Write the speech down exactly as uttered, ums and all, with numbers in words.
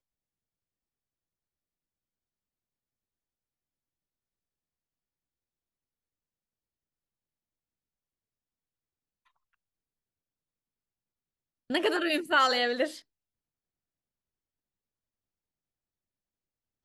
Ne kadar uyum sağlayabilir?